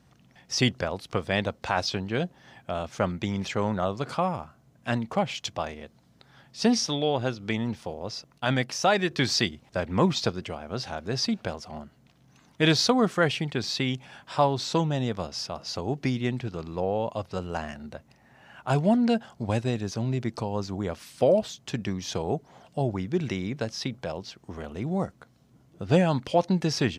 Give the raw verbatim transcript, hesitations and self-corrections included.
Seatbelts prevent a passenger uh, from being thrown out of the car and crushed by it. Since the law has been in force, I'm excited to see that most of the drivers have their seatbelts on. It is so refreshing to see how so many of us are so obedient to the law of the land. I wonder whether it is only because we are forced to do so or we believe that seatbelts really work. They are important decisions.